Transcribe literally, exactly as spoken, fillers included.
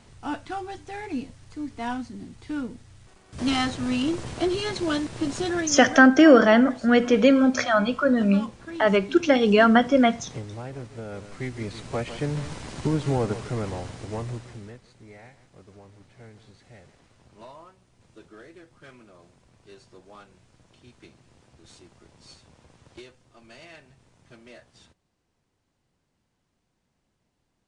October thirtieth, two thousand two. Nazarene, and he is one considering. Certains théorèmes ont été démontrés en économie avec toute la rigueur mathématique. In light of the previous question, who is more the criminal, the one who commits the act or the one who turns his head? Lon, the greater criminal is the one keeping the secrets. If a man commits